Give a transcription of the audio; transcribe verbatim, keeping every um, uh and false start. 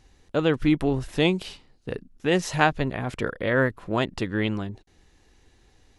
Other people think that this happened after Eric went to Greenland.